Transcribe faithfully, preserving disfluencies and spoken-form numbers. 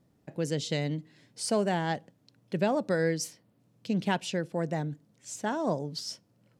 acquisition so that developers can capture for themselves